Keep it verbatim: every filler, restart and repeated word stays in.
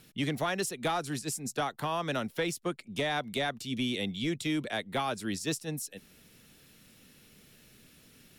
You can find us at gods resistance dot com and on Facebook, Gab, Gab T V, and YouTube at God's Resistance.